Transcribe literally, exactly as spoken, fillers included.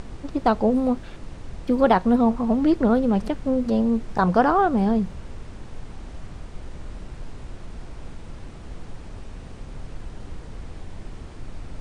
Chứ tao cũng chưa có đặt nữa, không không biết nữa, nhưng mà chắc tầm có đó mày ơi.